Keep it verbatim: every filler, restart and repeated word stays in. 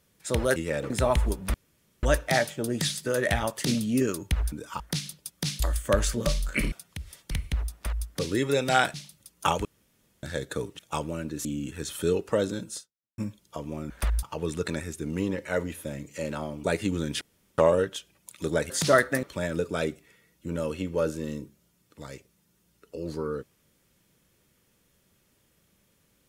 So let's get things off with what actually stood out to you. Our first look. Believe it or not, I was a head coach. I wanted to see his field presence. I wanted, I was looking at his demeanor, everything, and um, like he was in charge. Looked like start thing plan. Looked like, you know, he wasn't like over